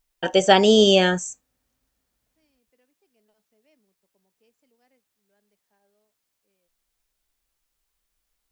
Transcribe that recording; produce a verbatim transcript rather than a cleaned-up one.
artesanías. Sí, pero viste que no se ve mucho, como que ese lugar es- lo han dejado, eh,